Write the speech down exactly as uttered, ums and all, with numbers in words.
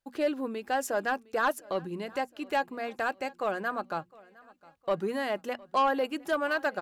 मुखेल भुमिका सदां त्याच अभिनेत्याक कित्याक मेळटा तें कळना म्हाका. अभिनयांतलें अ लेगीत जमना ताका.